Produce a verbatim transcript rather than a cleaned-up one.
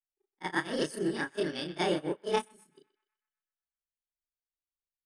L'appareil est soumis à un phénomène d'aéroélasticité.